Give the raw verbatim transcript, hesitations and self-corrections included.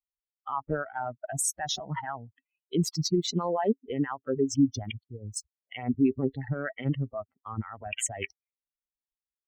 author of A Special Hell, Institutional Life in Alberta's Eugenic Years. And we've linked to her and her book on our website.